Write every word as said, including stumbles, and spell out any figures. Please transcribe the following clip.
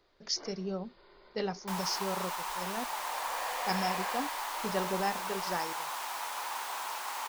exterior de la Fundació Rockefeller d'Amèrica i del govern del Zaire.